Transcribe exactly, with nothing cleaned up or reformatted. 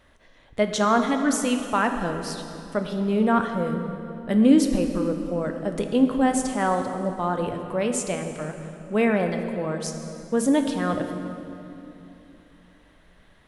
that John had received by post, from he knew not whom, a newspaper report of the inquest held on the body of Grace Danver, wherein, of course, was an account of